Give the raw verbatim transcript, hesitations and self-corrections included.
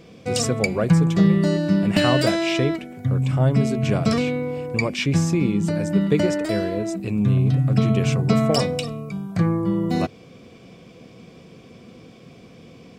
as a civil rights attorney and how that shaped her time as a judge and what she sees as the biggest areas in need of judicial reform.